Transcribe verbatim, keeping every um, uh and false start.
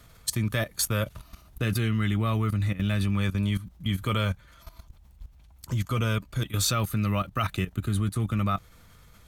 decks that they're doing really well with and hitting legend with, and you've you've got to you've got to put yourself in the right bracket, because we're talking about